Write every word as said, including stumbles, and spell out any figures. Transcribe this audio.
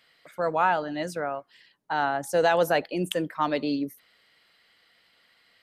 for a while in Israel. Uh, so that was like instant comedy.